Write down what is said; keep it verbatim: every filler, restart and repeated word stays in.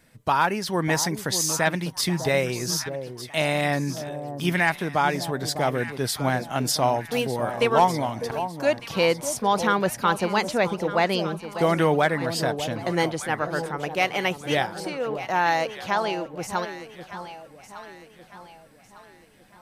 Bodies were missing for seventy-two days, and even after the bodies were discovered, this went unsolved for a long, long time. Good kids, small-town Wisconsin, went to, I think, a wedding. Going to a wedding reception. And then just never heard from again. And I think, yeah. too, uh, Kelly was telling...